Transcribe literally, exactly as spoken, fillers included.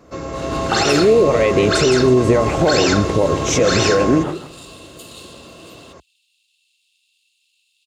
Are you ready to lose your home, poor children?